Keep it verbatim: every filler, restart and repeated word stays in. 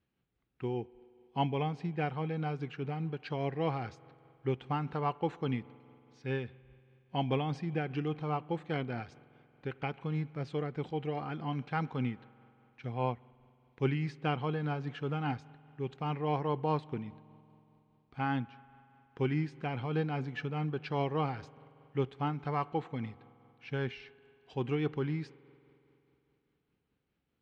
دو. آمبولانسی در حال نزدیک شدن به چهارراه است. لطفاً توقف کنید. سه. آمبولانسی در جلو توقف کرده است. دقت کنید و سرعت خود را الان کم کنید. چهار. پلیس در حال نزدیک شدن است. لطفاً راه را باز کنید. پنج. پلیس در حال نزدیک شدن به چهارراه است. لطفاً توقف کنید. شش. خودروی پلیس